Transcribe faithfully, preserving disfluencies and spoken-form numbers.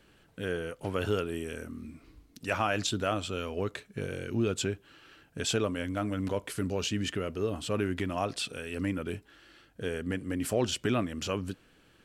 Øh, og hvad hedder det? Øh, jeg har altid deres øh, ryg øh, udadtil. Øh, selvom jeg engang mellem godt kan finde på at sige, at vi skal være bedre, så er det jo generelt, øh, jeg mener det. Øh, men, men i forhold til spillerne, jamen, så